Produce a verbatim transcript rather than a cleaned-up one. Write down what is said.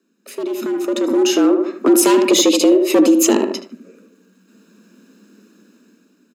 Für die Frankfurter Rundschau und Zeitgeschichte für die Zeit.